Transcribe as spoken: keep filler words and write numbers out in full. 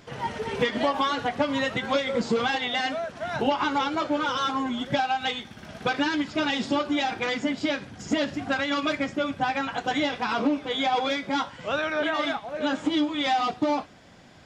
degmo maanta ka mid ah degmooyinka Soomaaliland waxaanu annaguna aanu yiraanay barnaamijkan ay soo diyaar gareysay sheef sheef si dareeyo markasta u taagan daryeelka carruurta iyo haweenka inay nasiib u yeelato